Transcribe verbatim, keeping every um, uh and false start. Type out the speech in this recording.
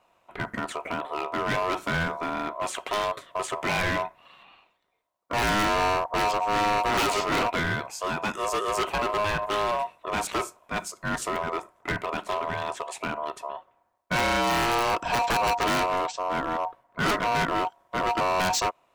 Mister Pink, you do everything. Uh, Mister Pink, Mister Pink. Uh, where's the real name? So that is, is it kind of the name though? And that's because that's actually the people that thought we had to explain it to me. Uh, I don't know the name, so I wrote. There we go, there we go. There we go, that's it.